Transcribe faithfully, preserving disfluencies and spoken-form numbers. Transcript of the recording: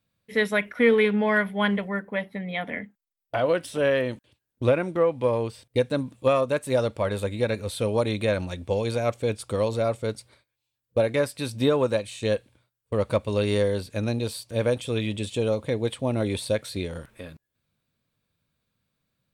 There's like clearly more of one to work with than the other. I would say let him grow both. Get them. Well, that's the other part is like, you got to go. So what do you get him? Like boys' outfits, girls' outfits. But I guess just deal with that shit for a couple of years. And then just eventually you just, okay, which one are you sexier in?